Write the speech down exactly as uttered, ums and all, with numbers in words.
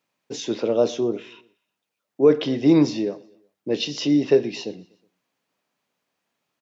Ssutreɣ asuref. Wagi d inzi, mačči d tiyita deg-sen.